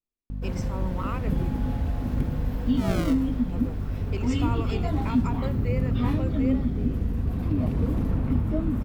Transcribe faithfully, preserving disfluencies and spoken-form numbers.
Eles falam árabe? Tá bom. Eles falam, eles, a, a bandeira, a bandeira dele.